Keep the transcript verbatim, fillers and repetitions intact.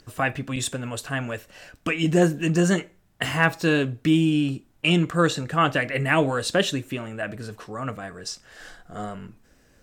the five people you spend the most time with. But it does it doesn't have to be in-person contact, and now we're especially feeling that because of coronavirus. Um,